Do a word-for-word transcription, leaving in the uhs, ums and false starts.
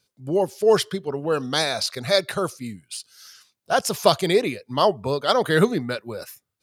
wore, forced people to wear masks and had curfews. That's a fucking idiot in my book. I don't care who he met with.